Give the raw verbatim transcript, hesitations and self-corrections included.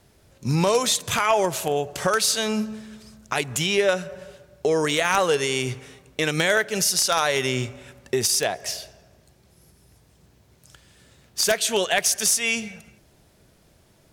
most powerful person, idea, or reality in American society is sex. Sexual ecstasy